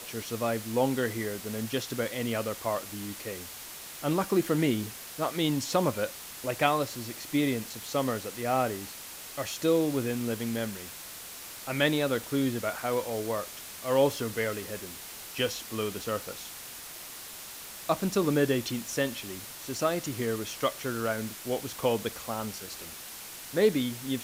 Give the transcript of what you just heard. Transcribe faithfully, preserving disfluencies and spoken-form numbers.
culture survived longer here than in just about any other part of the U K. And luckily for me, that means some of it, like Alice's experience of summers at the Aries, are still within living memory. And many other clues about how it all worked are also barely hidden, just below the surface. Up until the mid-eighteenth century, society here was structured around what was called the clan system. Maybe you've